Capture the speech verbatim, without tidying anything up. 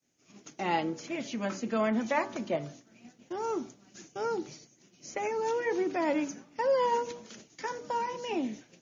And here she wants to go on her back again. Oh, oh, say hello, everybody. Hello, come by me.